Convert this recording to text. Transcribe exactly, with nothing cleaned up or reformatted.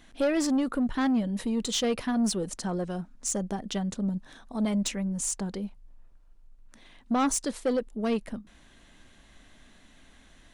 "Here is a new companion for you to shake hands with, Tulliver," said that gentleman on entering the study. "Master Philip Wakem."